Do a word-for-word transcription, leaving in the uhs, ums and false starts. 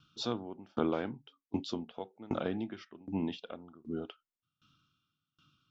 Fässer wurden verleimt und zum Trocknen einige Stunden nicht angerührt.